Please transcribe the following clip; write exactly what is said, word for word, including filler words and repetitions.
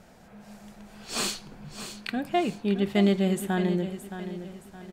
Okay, you defended his son in the